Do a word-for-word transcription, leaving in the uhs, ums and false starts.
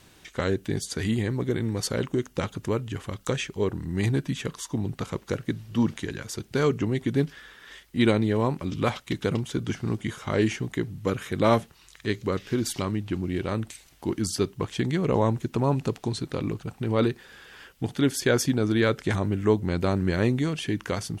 शिकायतें सही हैं, मगर इन मसाइल को एक ताकतवर, जफाकश और मेहनती शख्स को मुंतखब करके दूर किया जा सकता है। और जुमे के दिन ईरानी अवाम अल्लाह के करम से दुश्मनों की ख्वाहिशों के बरखिलाफ एक बार फिर इस्लामी जमहूरियत ईरान को इज्जत बख्शेंगे और अवाम के तमाम तबकों से ताल्लुक़ रखने वाले मुख्तलिफ सियासी नज़रियात के हामिल लोग मैदान में आएंगे और शहीद कासिम